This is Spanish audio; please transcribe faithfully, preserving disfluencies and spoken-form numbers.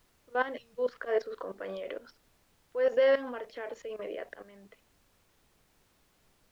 Van en busca de sus compañeros, pues deben marcharse inmediatamente.